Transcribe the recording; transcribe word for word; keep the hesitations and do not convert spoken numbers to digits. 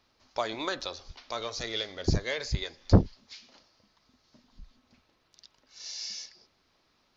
Pues hay un método para conseguir la inversa, que es el siguiente.